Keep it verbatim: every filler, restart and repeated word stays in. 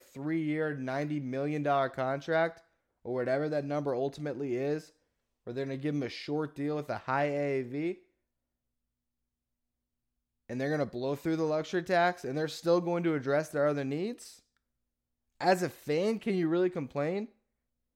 three-year, ninety million dollars contract, or whatever that number ultimately is, or they're going to give him a short deal with a high A A V, and they're going to blow through the luxury tax, and they're still going to address their other needs? As a fan, can you really complain?